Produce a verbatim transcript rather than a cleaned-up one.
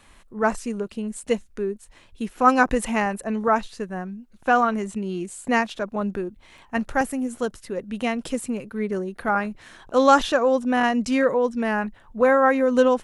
rusty-looking, stiff boots. He flung up his hands and rushed to them, fell on his knees, snatched up one boot, and pressing his lips to it, began kissing it greedily, crying, "Elisha, old man, dear old man, where are your little